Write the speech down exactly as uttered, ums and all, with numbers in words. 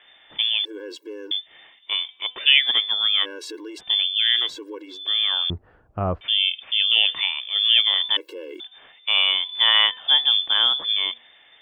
has been yes, at least most of what he's done. Uh, decade.